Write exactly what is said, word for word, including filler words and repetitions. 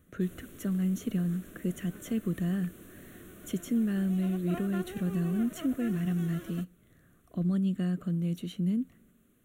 불특정한 시련 그 자체보다 지친 마음을 위로해 주러 나온 친구의 말 한마디, 어머니가 건네주시는